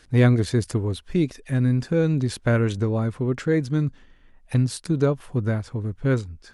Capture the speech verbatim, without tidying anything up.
The younger sister was piqued and in turn disparaged the life of a tradesman and stood up for that of a peasant.